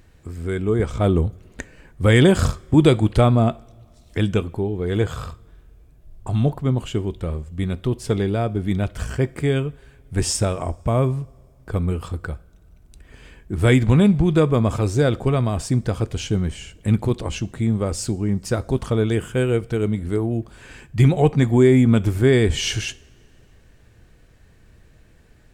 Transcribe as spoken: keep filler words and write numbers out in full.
ולא יכל לו. וילך בודה גותמה אל דרכו, וילך עמוק במחשבותיו, בינתו צללה בבינת חקר ושרעפיו כמרחקה. והתבונן בודה במחזה על כל המעשים תחת השמש, ענקות עשוקים ואסורים, צעקות חללי חרב תרם יגבעו, דמעות נגועי מדווה, ש...